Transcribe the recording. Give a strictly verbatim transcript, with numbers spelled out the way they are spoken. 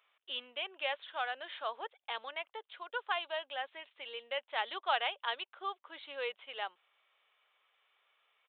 Indane gas সরানো সহজ এমন একটা ছোট ফাইবার গ্লাসের সিলিন্ডার চালু করায় আমি খুব খুশি হয়েছিলাম।